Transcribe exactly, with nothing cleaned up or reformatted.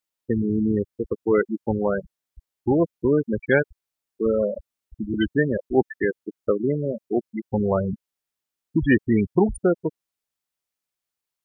тем не менее, что такое икс онлайн? Что стоит начать с бюллетеня общее представление об икс онлайн. Тут есть и инструкция,